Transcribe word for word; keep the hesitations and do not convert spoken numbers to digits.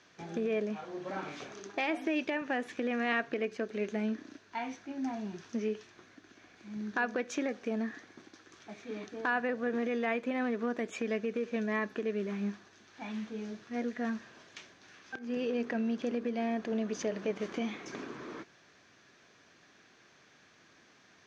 ये ले, ऐसे ही टाइम पास के लिए मैं आपके लिए चॉकलेट लाई। आइसक्रीम नहीं है जी, आपको अच्छी लगती है ना? अच्छी लगती है। आप एक बार मेरे लाई थी ना, मुझे बहुत अच्छी लगी थी, फिर मैं आपके लिए भी लाई हूँ। थैंक यू, वेलकम जी। एक अम्मी के लिए भी लाए हैं, तो उन्हें भी चल के देते हैं।